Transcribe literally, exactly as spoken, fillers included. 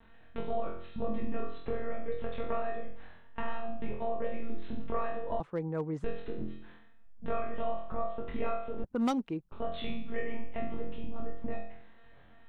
The lords, wanting no spur under such a rider, and the already loosened bridle offering no resistance, darted off across the piazza with the monkey clutching, grinning, and blinking on its neck.